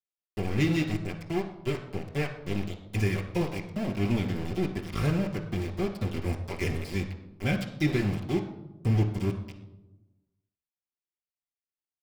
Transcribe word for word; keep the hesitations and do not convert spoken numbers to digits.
pour l'aîné des persos de ton père Ellie. Et d'ailleurs, hors écran, Jono et Belmondo étaient vraiment pas de l'époque quand ils ont organisé le match, et Belmondo, comme beaucoup d'autres